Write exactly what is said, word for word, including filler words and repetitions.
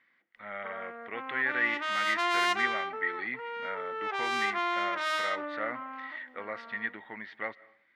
Protojerej magister Milan Bili, duchovný správca, vlastne neduchovný správca,